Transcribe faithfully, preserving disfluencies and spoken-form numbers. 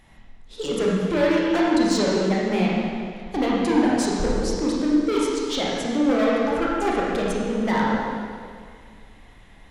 He is a very undeserving young man, and I do not suppose there's the least chance in the world of her ever getting him now.